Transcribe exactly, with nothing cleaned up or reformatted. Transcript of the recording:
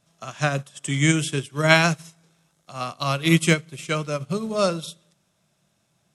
uh, had to use his wrath uh, on Egypt to show them who was